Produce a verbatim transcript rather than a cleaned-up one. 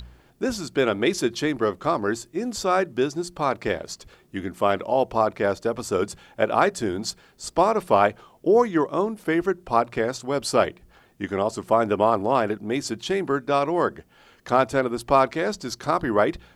This has been a Mesa Chamber of Commerce Inside Business podcast. You can find all podcast episodes at iTunes, Spotify, or your own favorite podcast website. You can also find them online at mesa chamber dot org. Content of this podcast is copyright